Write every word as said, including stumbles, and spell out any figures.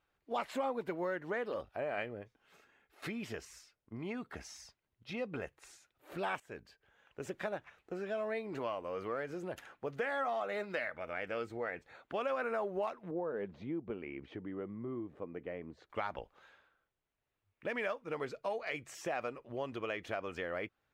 What's wrong with the word riddle? Anyway. Fetus, mucus, giblets, flaccid. There's a kind of there's a kind of ring to all those words, isn't there? But they're all in there, by the way, those words. But I want to know what words you believe should be removed from the game Scrabble. Let me know. The number's oh eight seven, one eight eight, zero zero zero eight.